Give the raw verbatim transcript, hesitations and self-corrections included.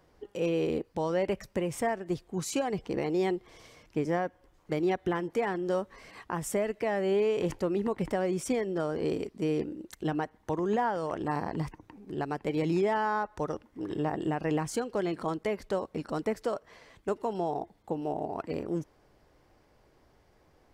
eh, poder expresar discusiones que venían, que ya venía planteando acerca de esto mismo que estaba diciendo, de, de la, por un lado la, la, la materialidad, por la, la relación con el contexto, el contexto no como, como eh, un